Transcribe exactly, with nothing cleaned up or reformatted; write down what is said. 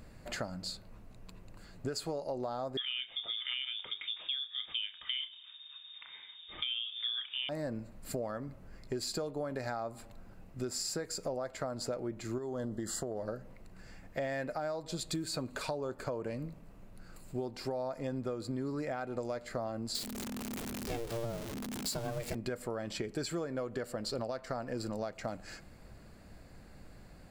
electrons. This will allow the ion form is still going to have the six electrons that we drew in before, and I'll just do some color coding. We'll draw in those newly added electrons in blue so that we can differentiate. There's really no difference. An electron is an electron.